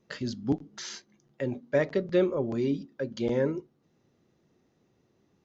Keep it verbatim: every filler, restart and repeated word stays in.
his books and packed them away again